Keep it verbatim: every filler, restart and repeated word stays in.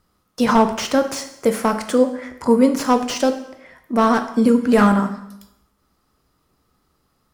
Die Hauptstadt, de facto Provinzhauptstadt, war Ljubljana.